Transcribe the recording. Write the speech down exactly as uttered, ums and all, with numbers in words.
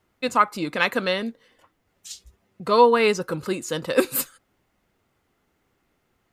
to talk to you. Can I come in? Go away is a complete sentence.